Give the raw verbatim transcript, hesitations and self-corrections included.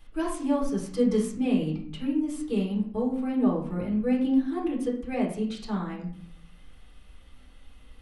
Graciosa stood dismayed, turning the skein over and over and breaking hundreds of threads each time.